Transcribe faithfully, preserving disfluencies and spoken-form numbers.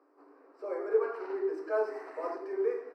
So everyone should be discussed positively.